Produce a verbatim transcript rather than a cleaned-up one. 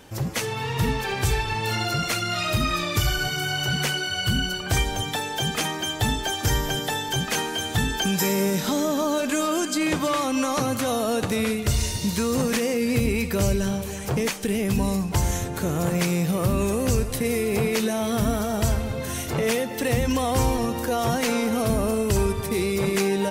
देहरु जीवन जदि दूरे गला ए प्रेम काई होथिला ए प्रेम काई होथिला।